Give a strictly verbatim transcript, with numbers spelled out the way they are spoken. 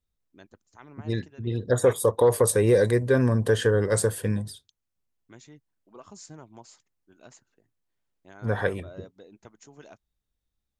ما انت بتتعامل معايا دي, بكده دي ليه؟ للأسف ثقافة سيئة جدا منتشرة للأسف في الناس. ماشي، وبالاخص هنا في مصر للاسف يعني. يعني ده انا حقيقي. ب... ب... انت بتشوف